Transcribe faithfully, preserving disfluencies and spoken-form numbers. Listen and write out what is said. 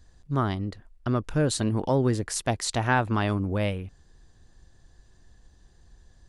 Mind, I'm a person who always expects to have my own way.